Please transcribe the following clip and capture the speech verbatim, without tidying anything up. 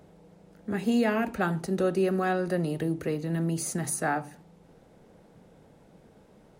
Mae hi a'r plant yn dod i ymweld â ni rhywbryd yn y mis nesaf.